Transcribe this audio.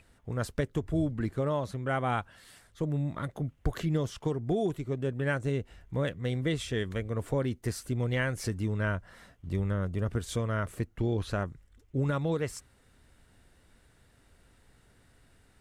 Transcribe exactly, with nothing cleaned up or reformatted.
un aspetto pubblico, no? Sembrava insomma un, anche un pochino scorbutico, determinate, ma invece vengono fuori testimonianze di una, di una, di una persona affettuosa, un amore